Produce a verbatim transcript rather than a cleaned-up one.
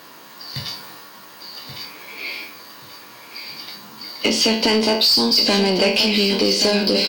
Certaines absences permettent d'acquérir des heures de